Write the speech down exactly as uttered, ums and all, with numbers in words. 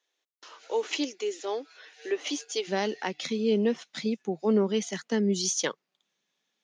Au fil des ans, le festival a créé neuf prix pour honorer certains musiciens.